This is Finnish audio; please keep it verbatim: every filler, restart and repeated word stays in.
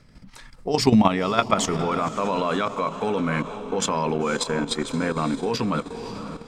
Osuma ja läpäisy voidaan tavallaan jakaa kolmeen osa-alueeseen. Siis meillä on niin osuma